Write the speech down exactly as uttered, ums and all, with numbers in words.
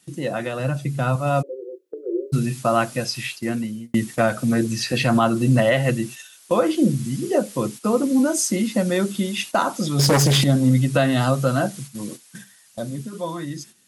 A galera ficava de falar que assistia anime, ficar, como eu disse, chamado de nerd. Hoje em dia, pô, todo mundo assiste, é meio que status você assistir anime que tá em alta, né? Tipo, é muito bom isso.